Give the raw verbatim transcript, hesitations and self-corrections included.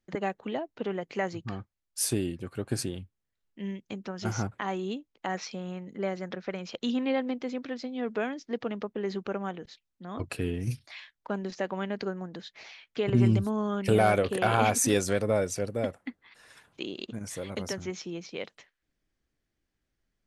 Drácula, pero la clásica. Ajá. Sí, yo creo que sí. Mm, Entonces Ajá. ahí hacen, le hacen referencia. Y generalmente siempre el señor Burns le ponen papeles súper malos, ¿no? Ok. Cuando está como en otros mundos, que él es el Mm, demonio, claro. que Ah, sí, es verdad, es verdad. sí. Tienes toda la razón. Entonces sí es cierto.